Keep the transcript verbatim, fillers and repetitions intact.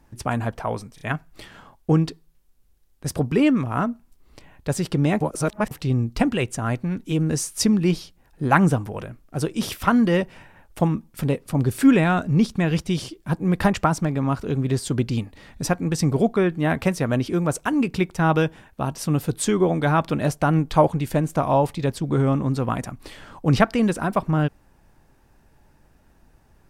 zweieinhalbtausend, ja. Und das Problem war, dass ich gemerkt habe, auf den Template-Seiten eben es ziemlich langsam wurde. Also ich fand vom, von der, vom Gefühl her nicht mehr richtig, hat mir keinen Spaß mehr gemacht, irgendwie das zu bedienen. Es hat ein bisschen geruckelt, ja, kennst du ja, wenn ich irgendwas angeklickt habe, war, hat es so eine Verzögerung gehabt und erst dann tauchen die Fenster auf, die dazugehören und so weiter. Und ich habe denen das einfach mal